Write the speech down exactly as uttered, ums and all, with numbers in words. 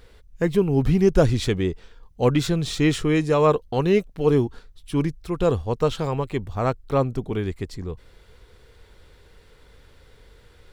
একজন অভিনেতা হিসেবে, অডিশন শেষ হয়ে যাওয়ার অনেক পরেও চরিত্রটার হতাশা আমাকে ভারাক্রান্ত করে রেখেছিল।